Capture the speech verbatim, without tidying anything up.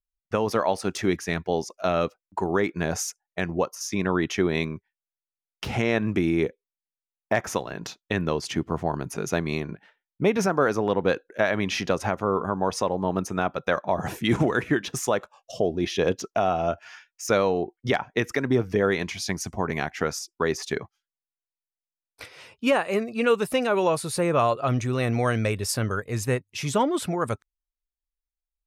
those are also two examples of greatness and what scenery chewing can be excellent in those two performances. I mean, May December is a little bit, I mean, she does have her, her more subtle moments in that, but there are a few where you're just like, holy shit. Uh, so yeah, it's going to be a very interesting supporting actress race too. Yeah. And, you know, the thing I will also say about um, Julianne Moore in May December is that she's almost more of a